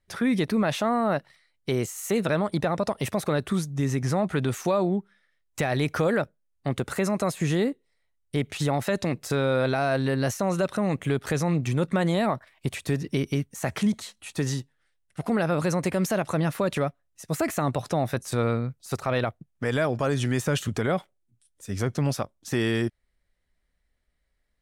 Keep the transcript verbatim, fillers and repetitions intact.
trucs et tout, machin. Et c'est vraiment hyper important. Et je pense qu'on a tous des exemples de fois où t'es à l'école, on te présente un sujet, et puis en fait, on te, la, la, la séance d'après, on te le présente d'une autre manière, et, tu te, et, et ça clique. Tu te dis, pourquoi on me l'a pas présenté comme ça la première fois, tu vois? C'est pour ça que c'est important, en fait, ce, ce travail-là. Mais là, on parlait du message tout à l'heure. C'est exactement ça. C'est...